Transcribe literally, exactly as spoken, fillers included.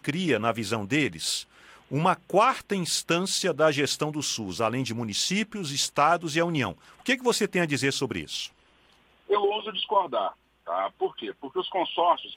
cria, na visão deles, uma quarta instância da gestão do SUS, além de municípios, estados e a União. O que, que você tem a dizer sobre isso? Eu ouso discordar. Tá? Por quê? Porque os consórcios,